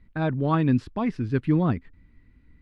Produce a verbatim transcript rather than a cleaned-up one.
Add wine and spices if you like.